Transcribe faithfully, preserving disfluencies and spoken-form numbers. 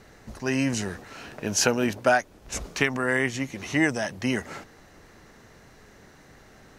leaves or in some of these back timber areas, you can hear that deer.